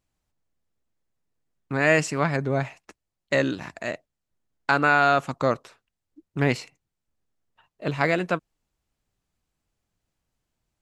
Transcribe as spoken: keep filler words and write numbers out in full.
ماشي، واحد واحد. ال... انا فكرت. ماشي. الحاجة اللي انت